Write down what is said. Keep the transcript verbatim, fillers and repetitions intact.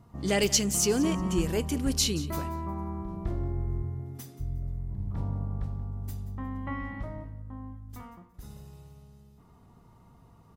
La recensione di Rete duemilacinque.